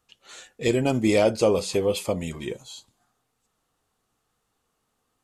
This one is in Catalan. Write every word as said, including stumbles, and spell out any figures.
Eren enviats a les seves famílies.